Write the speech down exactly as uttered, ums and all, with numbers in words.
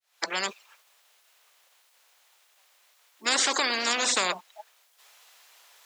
Non lo so come, non lo so.